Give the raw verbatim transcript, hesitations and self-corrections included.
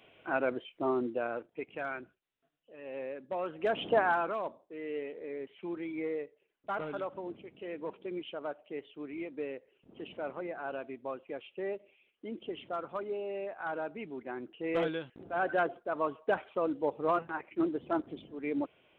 عربستان در پکن، بازگشت اعراب به سوریه برخلاف اونچه که گفته می شود که سوریه به کشورهای عربی بازگشته، این کشورهای عربی بودند که بله. بعد از دوازده سال بحران اکنون به سمت سوریه